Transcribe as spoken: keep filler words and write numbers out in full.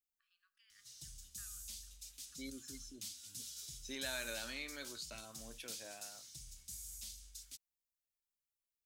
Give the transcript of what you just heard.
Sí, sí, sí. Sí, la verdad a mí me gustaba mucho, o sea,